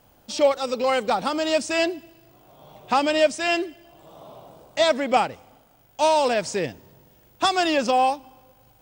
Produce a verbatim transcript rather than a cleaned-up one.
short of the glory of God. How many have sinned? How many have sinned? Everybody. All have sinned. How many is all?